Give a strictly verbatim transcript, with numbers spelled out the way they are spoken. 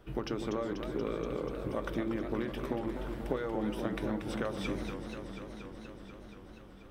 Počeo se baviti uh, aktivnije politikom, pojavom Stranke demokratske akcije.